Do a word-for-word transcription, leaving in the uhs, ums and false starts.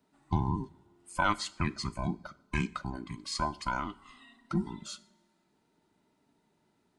Oh, five sprigs of oak, acorn and saltire, goose.